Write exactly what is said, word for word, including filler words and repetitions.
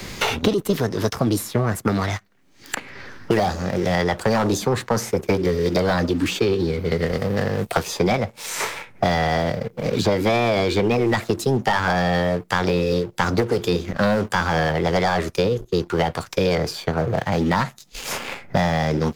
Quelle était votre, votre ambition à ce moment-là ? Oula, la, la première ambition, je pense, c'était de, d'avoir un débouché euh, professionnel. Euh, j'avais, j'aimais le marketing par euh, par les par deux côtés. Un, par euh, la valeur ajoutée qu'il pouvait apporter euh, sur euh, à une marque. Euh, donc